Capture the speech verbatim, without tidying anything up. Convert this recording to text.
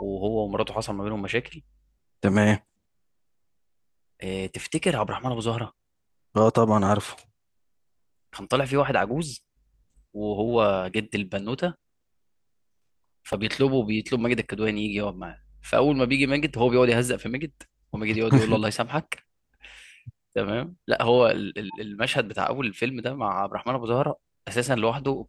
وهو ومراته حصل ما بينهم مشاكل. تمام. آه، تفتكر عبد الرحمن ابو زهره؟ اه طبعا عارفه. كان طالع فيه واحد عجوز وهو جد البنوته، فبيطلبوا بيطلب ماجد الكدواني يجي يقعد معاه. فاول ما بيجي ماجد هو بيقعد يهزق في ماجد، وماجد يقعد يقول له الله يسامحك. تمام. لا هو ال- ال- المشهد بتاع اول الفيلم ده مع عبد الرحمن ابو زهره اساسا لوحده